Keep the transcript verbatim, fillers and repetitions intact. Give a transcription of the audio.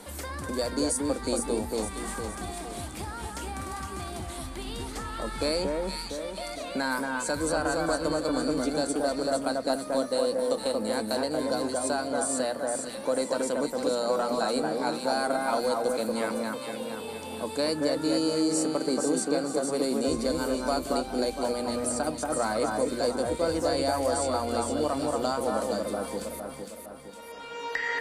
Jadi seperti itu. Oke. Nah, satu saran buat teman-teman, jika sudah mendapatkan kode tokennya, kalian nggak usah nge-share kode tersebut ke orang lain agar awet tokennya. Oke, jadi seperti itu. Sekian untuk video ini. Jangan lupa klik like, comment, dan subscribe. Wabillahi taufiq wal hidayah. Wassalamualaikum warahmatullahi wabarakatuh.